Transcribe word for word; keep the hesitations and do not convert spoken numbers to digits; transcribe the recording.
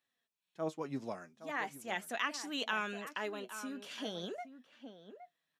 Tell us what you've learned. Tell yes, yes. Learned. So actually, yes, um, so actually, I went to um, Kane. I went to Kane.